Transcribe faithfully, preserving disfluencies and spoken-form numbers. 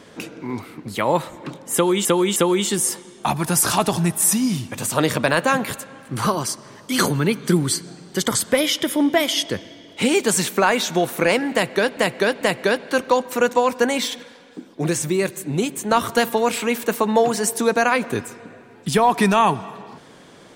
Ja, so ist, so ist, so ist es. Aber das kann doch nicht sein. Das habe ich eben auch gedacht. Was? Ich komme nicht raus. Das ist doch das Beste vom Besten. Hey, das ist Fleisch, das fremden Göttern, Göttern, Götter geopfert worden ist. Und es wird nicht nach den Vorschriften von Moses zubereitet. Ja, genau.